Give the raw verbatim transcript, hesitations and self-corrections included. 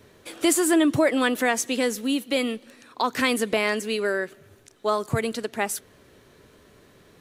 This is an important one for us because we've been all kinds of bands. We were, well, according to the press,